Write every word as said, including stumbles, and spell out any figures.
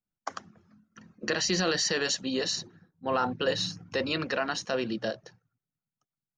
Gràcies a les seves vies, molt amples, tenien gran estabilitat.